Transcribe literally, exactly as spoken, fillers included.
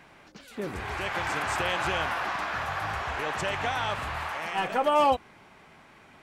Dickinson stands in. He'll take off. Yeah, come on.